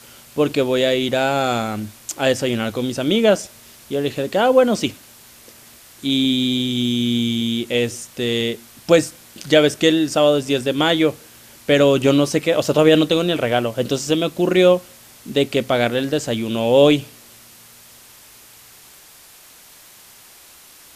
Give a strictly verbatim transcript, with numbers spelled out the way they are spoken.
porque voy a ir a, a desayunar con mis amigas. Y yo le dije que, ah, bueno, sí. Y este, pues ya ves que el sábado es diez de mayo, pero yo no sé qué, o sea, todavía no tengo ni el regalo. Entonces se me ocurrió de que pagarle el desayuno hoy.